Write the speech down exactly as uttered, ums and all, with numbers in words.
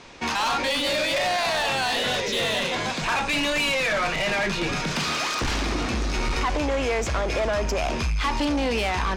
Happy New Year, N R G! Happy New Year on N R G. Happy New Year's on N R J. Happy New Year on